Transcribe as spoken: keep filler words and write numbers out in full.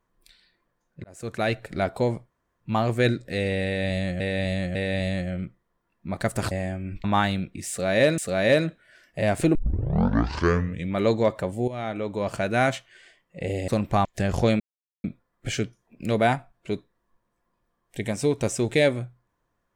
לעשות לייק, לעקוב, מרוול, מקף תחתיים ישראל, ישראל, אפילו עם הלוגו הקבוע, הלוגו החדש, סון פעם, אתם יכולים פשוט, לא בעיה, פשוט תיכנסו, תעשו עוקב,